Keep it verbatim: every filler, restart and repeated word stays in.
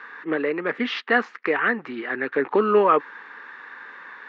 ما لان ما فيش تاسك عندي، انا كان كله